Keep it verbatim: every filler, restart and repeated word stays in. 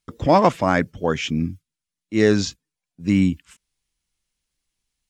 The qualified portion is the